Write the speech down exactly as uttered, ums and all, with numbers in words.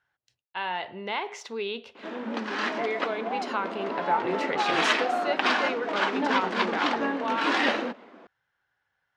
Uh, next week, we're going to be talking about nutrition. Specifically, we're going to be talking about why